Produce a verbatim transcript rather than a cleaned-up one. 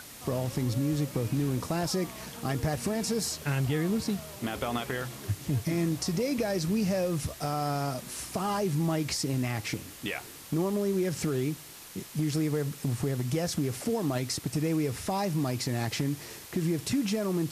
For all things music, both new and classic, I'm Pat Francis. I'm Gary Lucy. Matt Belknap here. And today, guys, we have uh, five mics in action. Yeah. Normally we have three. Usually if we, have, if we have a guest, we have four mics. But today we have five mics in action because we have two gentlemen